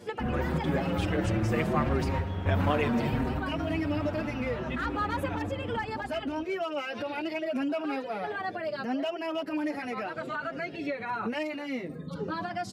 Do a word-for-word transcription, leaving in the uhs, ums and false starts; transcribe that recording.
do that prescription. State Farmers have money. आप बाबा से पर्ची निकलवाइए, सब ढोंगी बाबा, कमाने खाने का धंधा बना हुआ है, धंधा बना हुआ कमाने खाने का। स्वागत नहीं कीजिएगा। नहीं नहीं बाबा का